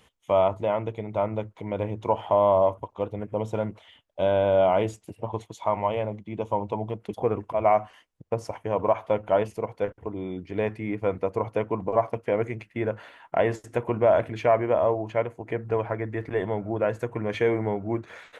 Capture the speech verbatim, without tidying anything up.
فهتلاقي عندك ان انت عندك ملاهي تروحها. فكرت ان انت مثلا آه، عايز تاخد فسحه معينه جديده، فانت ممكن تدخل القلعه تتفسح فيها براحتك. عايز تروح تاكل جيلاتي فانت تروح تاكل براحتك في اماكن كتيره. عايز تاكل بقى اكل شعبي بقى ومش عارف وكبده والحاجات دي تلاقي موجود. عايز تاكل مشاوي موجود.